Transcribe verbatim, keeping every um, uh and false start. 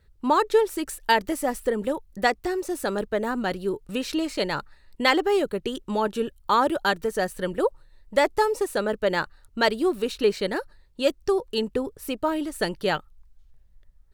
Module six అర్థశాస్త్రంలో దత్తాంశ సమర్పణ మరియు విశ్లేషణ నలభై ఒకటి మాడ్యూల్ ఆరు అర్థశాస్త్రంలో దత్తాంశ సమర్పణ మరియు విశ్లేషణ ఎత్తు ఇంటూ సిపాయిల సంఖ్య.